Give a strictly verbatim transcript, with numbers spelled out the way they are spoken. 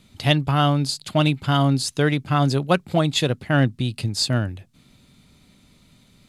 ten pounds, twenty pounds, thirty pounds? At what point should a parent be concerned?